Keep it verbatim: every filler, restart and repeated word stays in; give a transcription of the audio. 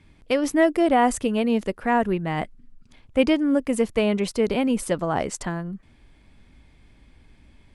It was no good asking any of the crowd we met. They didn't look as if they understood any civilized tongue.